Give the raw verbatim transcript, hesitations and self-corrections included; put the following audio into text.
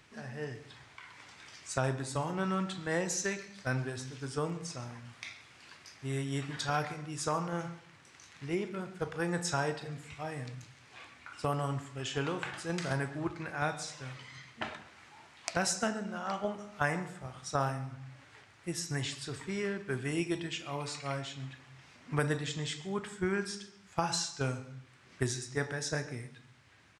erhält. Sei besonnen und mäßig, dann wirst du gesund sein. Gehe jeden Tag in die Sonne, lebe, verbringe Zeit im Freien. Sonne und frische Luft sind deine guten Ärzte. Lass deine Nahrung einfach sein. Iss nicht zu viel, bewege dich ausreichend. Und wenn du dich nicht gut fühlst, faste, bis es dir besser geht.